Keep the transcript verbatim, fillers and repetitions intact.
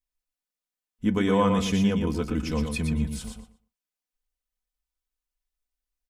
ибо Иоанн еще не был заключен в темницу.